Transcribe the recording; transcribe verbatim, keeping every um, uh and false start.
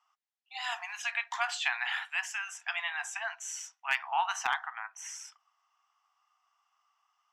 Yeah, I mean, it's a good question. This is, I mean, in a sense, like all the sacraments